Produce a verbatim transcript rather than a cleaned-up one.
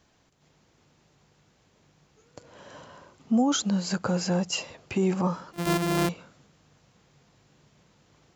можно заказать пиво домой